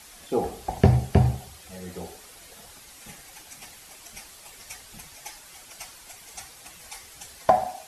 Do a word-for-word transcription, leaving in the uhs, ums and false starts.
So, there we go.